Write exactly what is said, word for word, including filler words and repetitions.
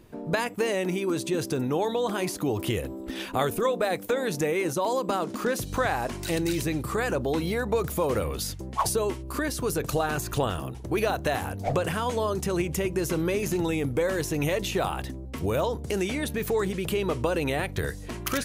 Back then, he was just a normal high school kid. Our Throwback Thursday is all about Chris Pratt and these incredible yearbook photos. So, Chris was a class clown. We got that. But how long till he'd take this amazingly embarrassing headshot? Well, in the years before he became a budding actor, Chris